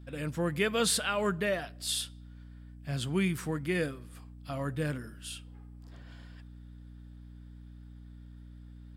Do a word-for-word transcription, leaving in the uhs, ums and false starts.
and forgive us our debts as we forgive our debtors.